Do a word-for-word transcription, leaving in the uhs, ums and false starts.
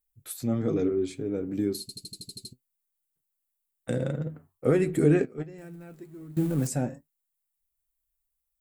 Tutunamıyorlar öyle şeyler biliyorsun. Ee, öyle öyle öyle yerlerde gördüğümde mesela